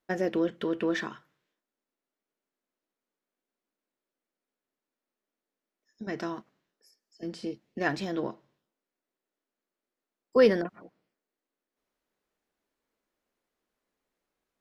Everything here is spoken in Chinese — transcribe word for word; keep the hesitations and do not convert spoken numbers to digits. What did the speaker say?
那再多多多少？四百到三七两千多，贵的呢？